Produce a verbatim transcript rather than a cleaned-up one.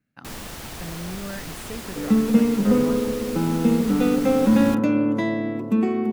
and a newer and safer drop point for